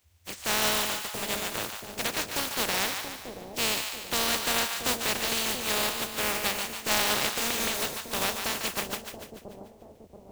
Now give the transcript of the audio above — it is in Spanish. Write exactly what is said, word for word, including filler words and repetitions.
esa, ¿cómo llamarlo? Creo que es cultural, que todo estaba súper limpio, súper organizado. Eso sí me gustó bastante porque